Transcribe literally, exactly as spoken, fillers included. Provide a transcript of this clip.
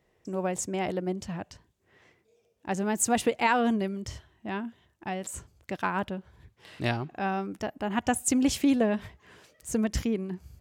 nur weil es mehr Elemente hat. Also wenn man zum Beispiel R nimmt, ja, als gerade, ja. ähm, da, dann hat das ziemlich viele Symmetrien.